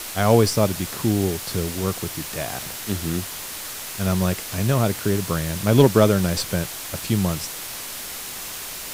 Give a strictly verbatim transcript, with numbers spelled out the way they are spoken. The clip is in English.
I always thought it'd be cool to work with your dad. Mm-hmm. And I'm like, I know how to create a brand. My little brother and I spent a few months